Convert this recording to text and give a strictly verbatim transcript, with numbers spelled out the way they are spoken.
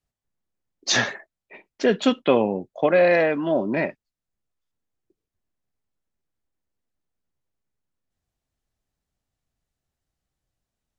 じゃ、じゃあちょっと、これもうね、